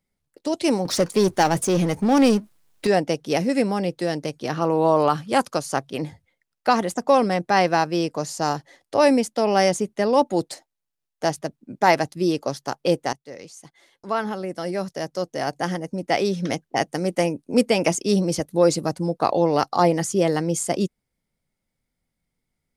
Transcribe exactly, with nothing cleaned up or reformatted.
Tutkimukset viittaavat siihen, että moni työntekijä, hyvin moni työntekijä haluaa olla jatkossakin kahdesta kolmeen päivää viikossa toimistolla ja sitten loput tästä päivät viikosta etätöissä. Vanhan liiton johtaja toteaa tähän, että mitä ihmettä, että miten, mitenkäs ihmiset voisivat muka olla aina siellä, missä itse